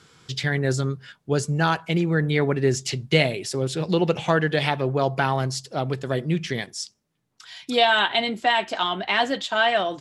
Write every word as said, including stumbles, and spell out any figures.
vegetarianism was not anywhere near what it is today. So it was a little bit harder to have a well-balanced uh, with the right nutrients. Yeah. And in fact, um, as a child,